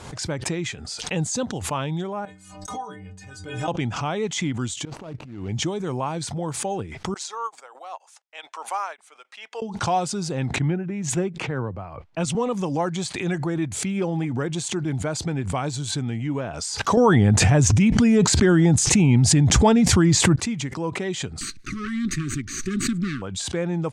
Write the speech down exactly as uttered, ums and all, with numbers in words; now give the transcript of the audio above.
expectations, and simplifying your life. Corient has been helping high achievers just like you enjoy their lives more fully, preserve their wealth, and provide for the people, causes, and communities they care about. As one of the largest integrated fee-only registered investment advisors in the U S, Corient has deeply experienced teams in twenty-three strategic locations. Corient has extensive knowledge spanning the